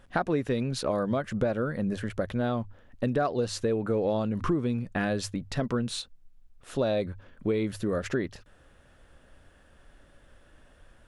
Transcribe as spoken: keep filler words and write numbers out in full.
Happily, things are much better in this respect now, and doubtless they will go on improving as the temperance flag waves through our street.